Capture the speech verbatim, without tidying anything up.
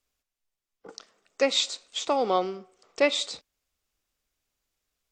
Test Stalman, test.